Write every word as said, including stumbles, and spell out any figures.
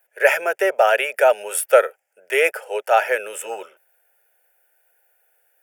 رحمت باری کا مضطر دیکھ ہوتا ہے نزول۔